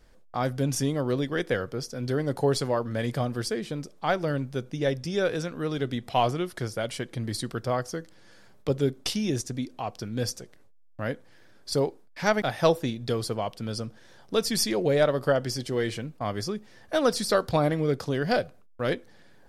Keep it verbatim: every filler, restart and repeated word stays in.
I've been seeing a really great therapist, and during the course of our many conversations, I learned that the idea isn't really to be positive, because that shit can be super toxic, but the key is to be optimistic, right? So having a healthy dose of optimism lets you see a way out of a crappy situation, obviously, and lets you start planning with a clear head, right?